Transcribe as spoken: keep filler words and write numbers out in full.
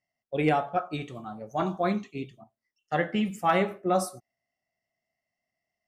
और ये आपका एट वन आ गया, one point eight one. Thirty five plus